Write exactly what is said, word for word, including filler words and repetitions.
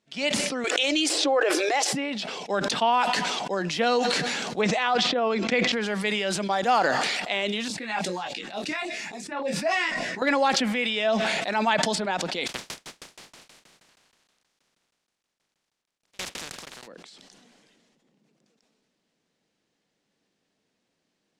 get through any sort of message or talk or joke without showing pictures or videos of my daughter. And you're just going to have to like it, okay? And so with that, we're going to watch a video, and I might pull some application. Works.